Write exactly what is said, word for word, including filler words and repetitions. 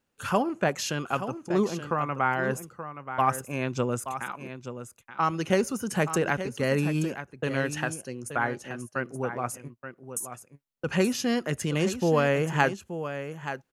co-infection of co-infection the flu and coronavirus, and coronavirus Los Angeles Los County. Angeles County. Um, the case was detected um, at the Getty Center testing site in Brentwood, Los Angeles. The patient, a teenage boy, had boy had